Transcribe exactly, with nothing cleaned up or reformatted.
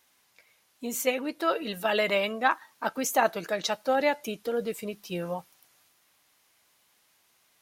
In seguito il Vålerenga ha acquistato il calciatore a titolo definitivo.